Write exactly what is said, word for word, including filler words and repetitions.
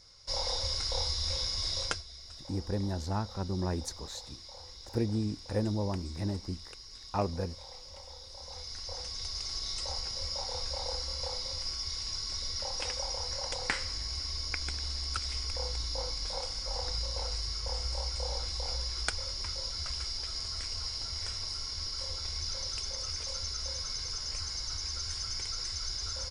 je pre mňa základom laickosti, tvrdí renomovaný genetik Albert